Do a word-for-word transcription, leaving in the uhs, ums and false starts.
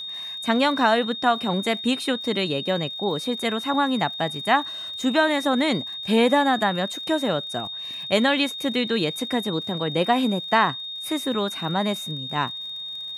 작년 가을부터 경제 빅쇼트를 예견했고 실제로 상황이 나빠지자 주변에서는 대단하다며 추켜 세웠죠. 애널리스트들도 예측하지 못한 걸 내가 해냈다 스스로 자만했습니다.